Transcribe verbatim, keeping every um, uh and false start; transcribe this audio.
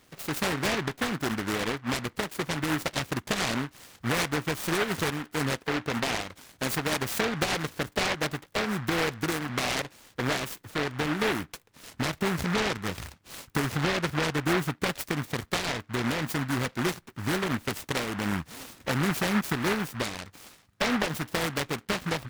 Ze zijn wel bekend in de wereld, maar de teksten van deze Afrikaan werden geschreven in het openbaar. En ze werden zodanig vertaald dat het ondoordringbaar was voor de leek. Maar tegenwoordig, tegenwoordig worden deze teksten vertaald door mensen die het licht willen verspreiden. En nu zijn ze leesbaar. Ondanks het feit dat er toch nog